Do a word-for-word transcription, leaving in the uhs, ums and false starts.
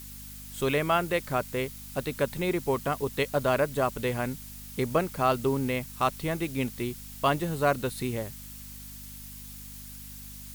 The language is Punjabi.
ਸੁਲੇਮਾਨ ਦੇ ਖਾਤੇ ਅਤਿਕਥਨੀ ਰਿਪੋਰਟਾਂ ਉੱਤੇ ਅਧਾਰਤ ਜਾਪਦੇ ਹਨ, ਇਬਨ ਖਾਲਦੂਨ ਨੇ ਹਾਥੀਆਂ ਦੀ ਗਿਣਤੀ ਪੰਜ ਹਜ਼ਾਰ ਦੱਸੀ ਹੈ।